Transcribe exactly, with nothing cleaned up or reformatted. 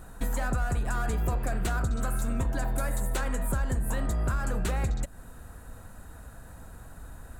Ist ja aber die A D V kann warten, was für Midlife Crisis, deine Zeilen sind alle wack.